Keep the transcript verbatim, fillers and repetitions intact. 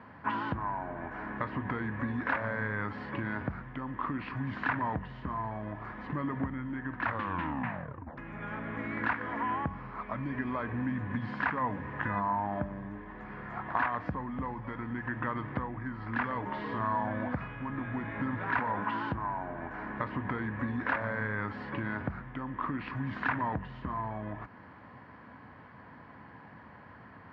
That's what they be asking. Dumb kush we smoke some. Smell it when a nigga purr. A nigga like me be so gone. Eyes so low that a nigga gotta throw his lokes on. Wonder what them folks on. That's what they be asking. Dumb kush we smoke some.